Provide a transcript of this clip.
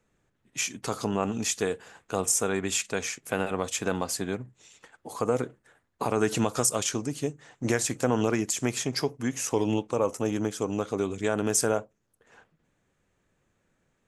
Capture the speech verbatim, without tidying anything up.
Şu takımların işte Galatasaray, Beşiktaş, Fenerbahçe'den bahsediyorum. O kadar aradaki makas açıldı ki gerçekten onlara yetişmek için çok büyük sorumluluklar altına girmek zorunda kalıyorlar. Yani mesela